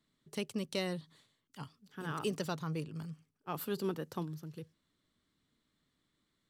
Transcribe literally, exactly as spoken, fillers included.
tekniker, ja, han är, inte för att han vill. Men... Ja, förutom att det är Tom som klipper.